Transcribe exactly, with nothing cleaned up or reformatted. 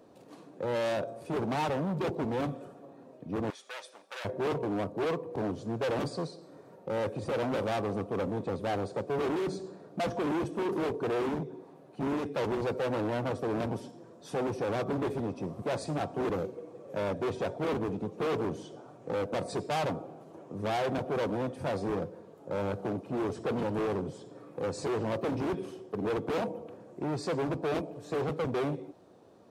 é, firmaram um documento de uma espécie de um pré-acordo, um acordo com as lideranças, é, que serão levadas naturalmente às várias categorias, mas com isso eu creio que talvez até amanhã nós tenhamos solucionado em definitivo, porque a assinatura é, deste acordo, de que todos é, participaram, vai naturalmente fazer é, com que os caminhoneiros é, sejam atendidos, primeiro ponto, e segundo ponto, seja também